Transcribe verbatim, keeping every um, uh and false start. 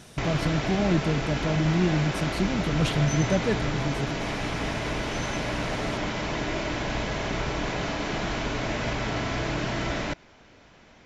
Enfin, c'est un courant et t'as peur de mourir au bout de cinq secondes. Moi, je serais une vraie tapette. Hein.